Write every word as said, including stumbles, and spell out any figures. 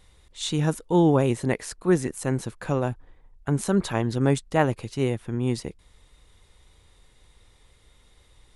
She has always an exquisite sense of colour and sometimes a most delicate ear for music.